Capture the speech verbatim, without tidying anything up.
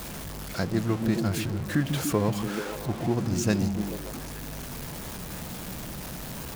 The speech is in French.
a développé un film culte fort au cours des années.